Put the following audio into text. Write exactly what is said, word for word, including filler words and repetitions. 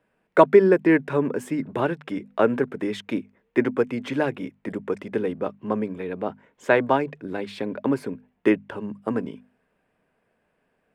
ꯀꯄꯤꯂꯥ ꯇꯤꯔꯊꯝ ꯑꯁꯤ ꯚꯥꯔꯠꯀꯤ ꯑꯟꯙ꯭ꯔ ꯄ꯭ꯔꯗꯦꯁꯀꯤ ꯇꯤꯔꯨꯄꯇꯤ ꯖꯤꯂꯥꯒꯤ ꯇꯤꯔꯨꯄꯇꯤꯗ ꯂꯩꯕ ꯃꯃꯤꯡ ꯂꯩꯔꯕ ꯁꯥꯏꯕꯥꯏꯠ ꯂꯥꯏꯁꯪ ꯑꯃꯁꯨꯡ ꯇꯤꯔꯊꯝ ꯑꯃꯅꯤ꯫